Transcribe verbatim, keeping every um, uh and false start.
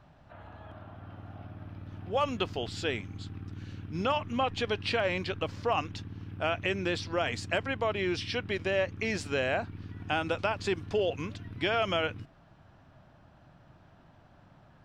Wonderful scenes. Not much of a change at the front uh, in this race. Everybody who should be there is there, and that's important. Girma